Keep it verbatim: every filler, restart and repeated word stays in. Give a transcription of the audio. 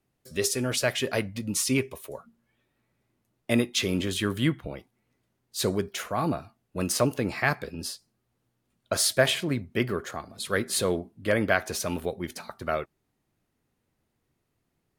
this intersection, I didn't see it before. And it changes your viewpoint. So with trauma, when something happens, especially bigger traumas, right? So getting back to some of what we've talked about,